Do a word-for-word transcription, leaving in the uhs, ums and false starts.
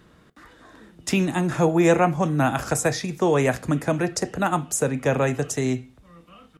Ti'n anghywir am hwnna achos es i ddoe ac mae'n cymryd tipyn o amser i gyrraedd y tŷ.